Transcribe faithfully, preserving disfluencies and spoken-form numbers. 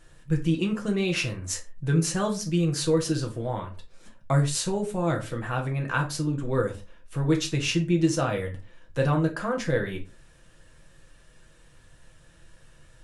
But the inclinations, themselves being sources of want, are so far from having an absolute worth for which they should be desired, that on the contrary,